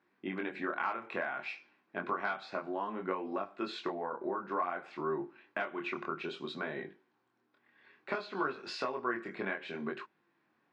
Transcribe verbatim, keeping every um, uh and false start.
even if you're out of cash and perhaps have long ago left the store or drive-through at which your purchase was made. Customers celebrate the connection between